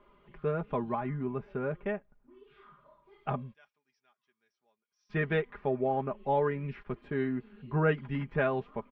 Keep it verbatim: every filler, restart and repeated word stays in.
There for Ryula Circuit. Um, Civic for one, orange for two. Great details for